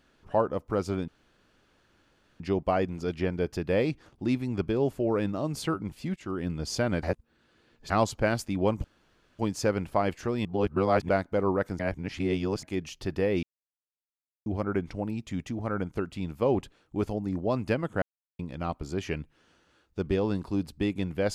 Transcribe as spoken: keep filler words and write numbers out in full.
part of President Joe Biden's agenda today, leaving the bill for an uncertain future in the Senate. The House passed the one point seven five trillion dollars Build Back Better reconciliation package today, two hundred twenty to two hundred thirteen vote, with only one Democrat in opposition. The bill includes big investments